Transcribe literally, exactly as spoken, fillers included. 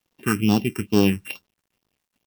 pragmatic approach